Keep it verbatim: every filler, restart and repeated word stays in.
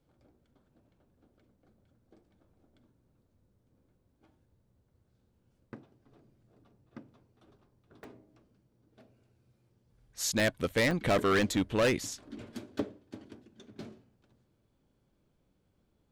Snap the fan cover into place.